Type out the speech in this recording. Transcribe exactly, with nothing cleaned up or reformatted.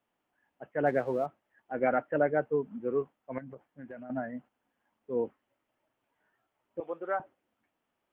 अच्छा लगा होगा। अगर अच्छा लगा तो ज़रूर कमेंट बॉक्स में জানাना है। तो তো বন্ধুরা